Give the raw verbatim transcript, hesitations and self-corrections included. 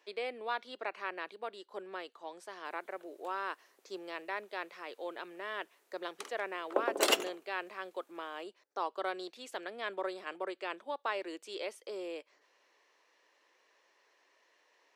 ไบเดนว่าที่ประธานาธิบดีคนใหม่ของสหรัฐระบุว่าทีมงานด้านการถ่ายโอนอำนาจกำลังพิจารณาว่าจะดำเนินการทางกฎหมายต่อกรณีที่สำนักงานบริหารบริการทั่วไปหรือ จี เอส เอ